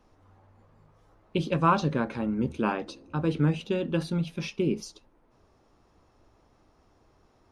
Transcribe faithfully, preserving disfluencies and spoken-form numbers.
Ich erwarte gar kein Mitleid, aber ich möchte, dass du mich verstehst.